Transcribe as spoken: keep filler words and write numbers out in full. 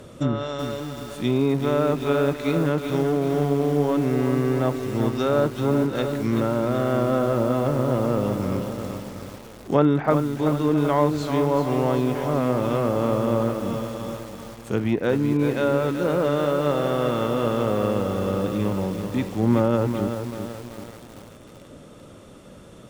فيها فاكهة والنخل ذات الأكمام والحب ذو العصف والريحان فبأي آلاء ربكما تكذبان